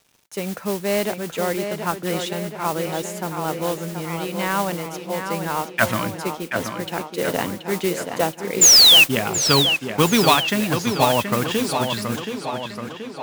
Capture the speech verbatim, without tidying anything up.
in COVID, a majority of the population probably has some level of immunity now, and it's holding up Definitely. to keep us protected and reduce death rates. Yeah, so we'll be watching as the fall approaches, which is